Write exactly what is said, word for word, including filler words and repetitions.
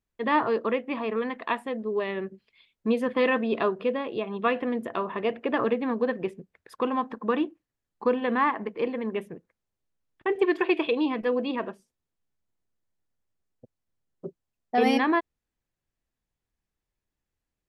ده اوريدي هيرولينيك اسيد وميزوثيرابي او كده، يعني فيتامينز او حاجات كده اوريدي موجوده في جسمك، بس كل ما بتكبري كل ما بتقل من جسمك، فانت بتروحي تحقنيها تزوديها بس. تمام. انما